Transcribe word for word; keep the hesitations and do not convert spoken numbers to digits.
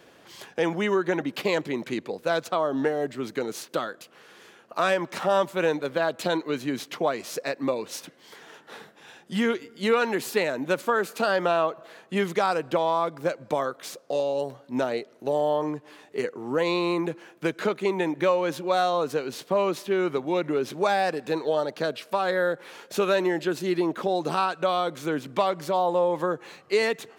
And we were going to be camping people. That's how our marriage was going to start. I am confident that that tent was used twice at most. You you understand, the first time out, you've got a dog that barks all night long. It rained. The cooking didn't go as well as it was supposed to. The wood was wet. It didn't want to catch fire. So then you're just eating cold hot dogs. There's bugs all over. It